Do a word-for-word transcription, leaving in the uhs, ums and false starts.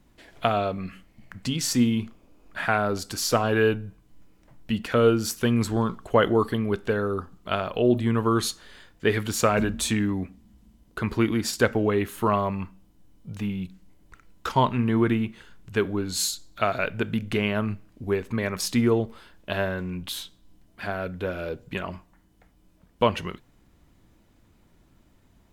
Um, D C has decided, because things weren't quite working with their uh, old universe, they have decided to completely step away from the continuity that was uh, that began with Man of Steel and had uh, you know a bunch of movies.